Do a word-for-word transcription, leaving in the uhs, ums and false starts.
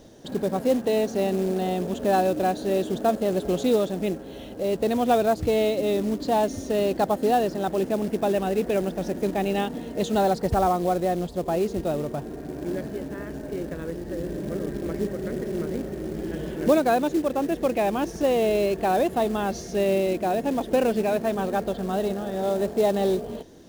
Estupefacientes, en, en búsqueda de otras eh, sustancias, de explosivos, en fin. Eh, tenemos la verdad es que eh, muchas eh, capacidades en la Policía Municipal de Madrid, pero nuestra sección canina es una de las que está a la vanguardia en nuestro país y en toda Europa. Y unas piezas que cada vez eh, bueno, son más importantes en Madrid. Bueno, cada vez más importantes porque además eh, cada vez hay más, eh, cada vez hay más perros y cada vez hay más gatos en Madrid, ¿no? Yo decía en el